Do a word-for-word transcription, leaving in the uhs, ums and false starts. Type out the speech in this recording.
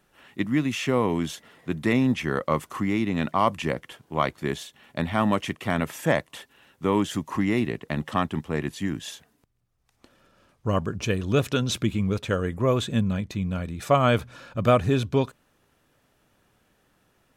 It really shows the danger of creating an object like this and how much it can affect those who create it and contemplate its use. Robert J. Lifton speaking with Terry Gross in nineteen ninety-five about his book